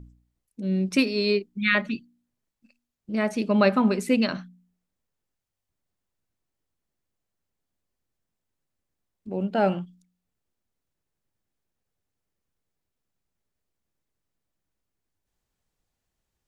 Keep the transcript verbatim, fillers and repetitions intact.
Ừ, chị nhà chị nhà chị có mấy phòng vệ sinh ạ? Bốn tầng.